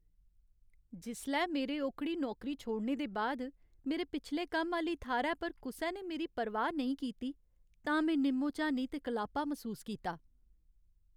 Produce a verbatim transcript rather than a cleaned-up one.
जिसलै मेरे ओह्कड़ी नौकरी छोड़ने दे बाद मेरे पिछले कम्म आह्‌ली थाह्रै पर कुसै ने मेरी परवाह् नेईं कीती तां में निम्मो झानी ते कलापा मसूस कीता।